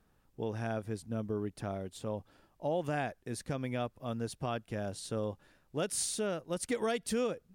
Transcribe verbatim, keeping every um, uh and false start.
will have his number retired. So all that is coming up on this podcast. So let's uh, let's get right to it.